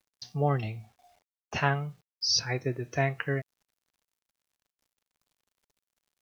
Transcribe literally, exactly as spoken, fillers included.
morning, Tang sighted the tanker